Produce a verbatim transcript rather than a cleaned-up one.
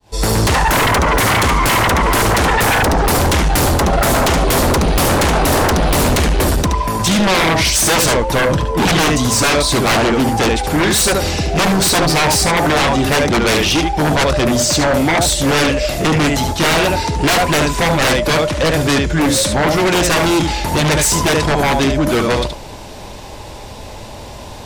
Dimanche seize octobre, il est dix heures sur Radio Vintage Plus et nous sommes ensemble en direct de Belgique pour votre émission mensuelle et médicale, la plateforme iDoc R V plus. Bonjour les amis et merci d'être au rendez-vous de votre